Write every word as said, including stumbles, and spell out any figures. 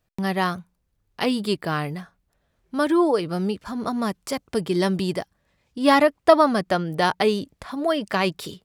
ꯉꯔꯥꯡ ꯑꯩꯒꯤ ꯀꯥꯔꯅ ꯃꯔꯨꯑꯣꯏꯕ ꯃꯤꯐꯝ ꯑꯃ ꯆꯠꯄꯒꯤ ꯂꯝꯕꯤꯗ ꯌꯥꯔꯛꯇꯕ ꯃꯇꯝꯗ ꯑꯩ ꯊꯃꯣꯏ ꯀꯥꯏꯈꯤ꯫